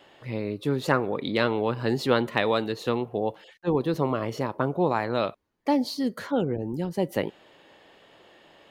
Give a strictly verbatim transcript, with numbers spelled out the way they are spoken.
OK，就像我一样，我很喜欢台湾的生活，所以我就从马来西亚搬过来了。但是客人要在怎